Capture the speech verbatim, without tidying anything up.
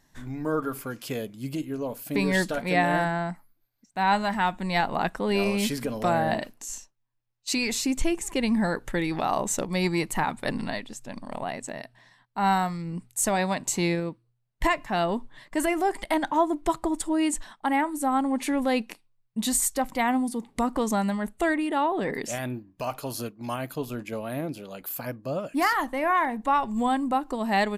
murder for a kid. You get your little finger, finger stuck in yeah. there. That hasn't happened yet, luckily. No, she's gonna learn. But she she takes getting hurt pretty well, so maybe it's happened and I just didn't realize it. Um, so I went to Petco because I looked and all the buckle toys on Amazon, which are like just stuffed animals with buckles on them, are thirty dollars. And buckles at Michael's or Joann's are like five bucks. Yeah, they are. I bought one buckle head, which